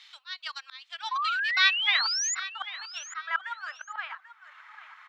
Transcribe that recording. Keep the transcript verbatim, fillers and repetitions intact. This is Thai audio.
หนูบ้านเดียวกันไหมเชื้อโรคมันก็อยู่ในบ้านไม่ใช่หรอในบ้านโดนไม่กี่ครั้งแล้วเรื่องอื่นก็ด้วยอ่ะ